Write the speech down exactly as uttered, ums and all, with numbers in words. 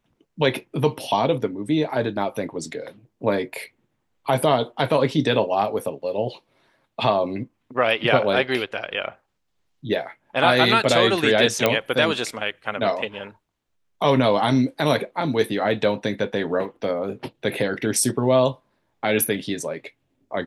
like the plot of the movie I did not think was good. Like I thought I felt like he did a lot with a little. Um, Right. Yeah, but I agree like with that. Yeah. yeah, And I, I'm I not but I totally agree. I dissing don't it, but that was just think my kind of no. opinion. Oh no, I'm and like I'm with you. I don't think that they wrote the the character super well. I just think he's like a